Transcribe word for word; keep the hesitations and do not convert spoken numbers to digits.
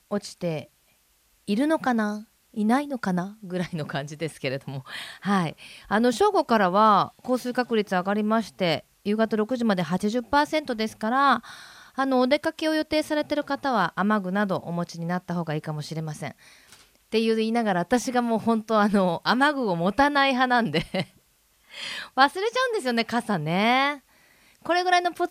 落ちているのかないないのかなぐらいの感じですけれども、はい、あの正午からは降水確率上がりまして、夕方ろくじまで はちじゅっパーセント ですから、あのお出かけを予定されている方は雨具などお持ちになった方がいいかもしれません。っていう言いながら、私がもう本当あの雨具を持たない派なんで忘れちゃうんですよね、傘ね。これぐらいのポ